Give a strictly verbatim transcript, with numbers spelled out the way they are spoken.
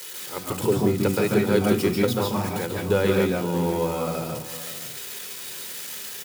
عم تدخل بتقرير الهيدروجين بس ما راح نحكي عنه دائما